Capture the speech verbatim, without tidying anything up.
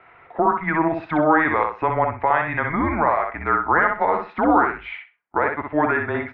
quirky little story about someone finding a moon rock in their grandpa's storage right before they make